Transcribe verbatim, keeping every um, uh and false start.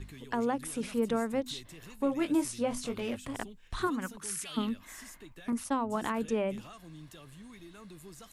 Alexei Fyodorovich, were witness yesterday of that abominable scene and saw what I did.